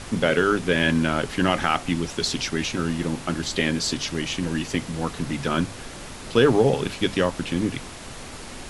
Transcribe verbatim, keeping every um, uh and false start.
better, then uh, if you're not happy with the situation, or you don't understand the situation, or you think more can be done, play a role if you get the opportunity.